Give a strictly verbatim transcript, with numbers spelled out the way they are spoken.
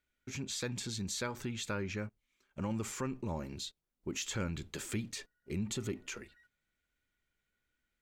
centres in Southeast Asia and on the front lines, which turned defeat into victory.